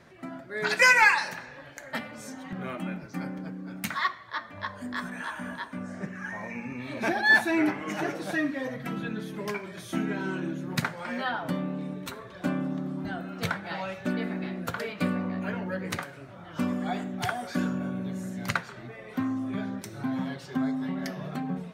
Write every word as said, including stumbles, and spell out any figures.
Bruce. I did it! No, I meant it. Is that the same? Is that the same guy that comes in the store with the suit on and is real quiet? No. No, different guy. Different guy. Very different guy. I don't recognize him. No. I, I actually met a different guy this week. Yeah. I actually like that guy a lot.